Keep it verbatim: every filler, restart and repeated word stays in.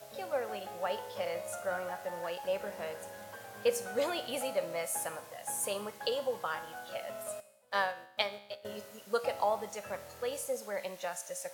particularly white kids growing up in white neighborhoods, it's really easy to miss some of this. Same with able-bodied kids. Um, and you look at all the different places where injustice occurs.